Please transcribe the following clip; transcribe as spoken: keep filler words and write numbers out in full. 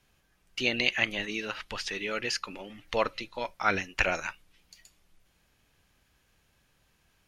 Tiene añadidos posteriores como un pórtico a la entrada.